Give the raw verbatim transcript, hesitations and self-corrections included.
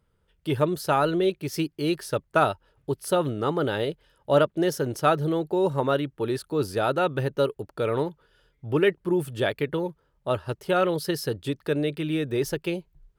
कि हम साल में किसी एक सप्ताह, उत्सव न मनाएं, और अपने संसाधनों को, हमारी पुलिस को ज़्यादा बेहतर उपकरणों, बुलेट प्रूफ़ जैकेटों, और हथियारों से सज्जित करने के लिए दे सकें.